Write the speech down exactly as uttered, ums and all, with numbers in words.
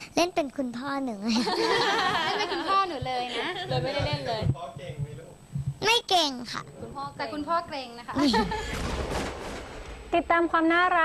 เล่นเป็นคุณพ่อหนูเล่นเป็นคุณพ่อหนูเลยนะเลยไม่ได้เล่นเลยพ่อเก่งไหมลูกไม่เก่งค่ะคุณพ่อแต่คุณพ่อเก่งนะคะติดตามความน่ารัก